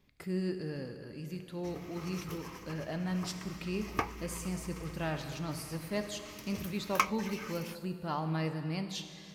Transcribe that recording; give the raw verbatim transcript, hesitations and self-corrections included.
que uh, editou o livro uh, Amamos Porquê? A ciência por trás dos nossos afetos. Entrevista ao público a Filipa Almeida Mendes,